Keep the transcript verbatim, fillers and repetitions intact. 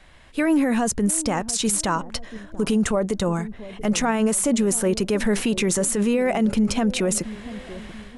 Hearing her husband's steps, she stopped, looking toward the door, and trying assiduously to give her features a severe and contemptuous